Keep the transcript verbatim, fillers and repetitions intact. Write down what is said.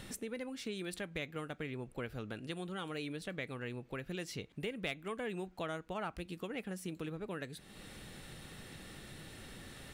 নেবেন এবং সেই ইমেজটার ব্যাকগ্রাউন্ড আপনি রিমুভ করে ফেলবেন। যেমন ধরুন আমরা ইমেজটার ব্যাকগ্রাউন্ডটা রিমুভ করে ফেলেছি। দেন ব্যাকগ্রাউন্ডটা রিমুভ করার পর আপনি কি করবেন, এখানে সিম্পলিভাবে কোনটা কিছু